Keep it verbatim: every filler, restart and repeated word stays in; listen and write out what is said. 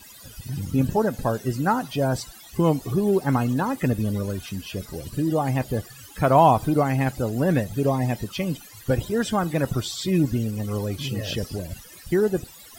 The important part is not just who am, who am I not going to be in relationship with? Who do I have to cut off? Who do I have to limit? Who do I have to change? But here's who I'm going to pursue being in relationship yes. with. Here are the